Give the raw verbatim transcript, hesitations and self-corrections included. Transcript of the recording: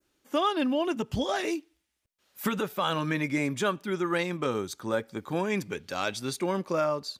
Fun and wanted to play. For the final minigame, jump through the rainbows, collect the coins, but dodge the storm clouds.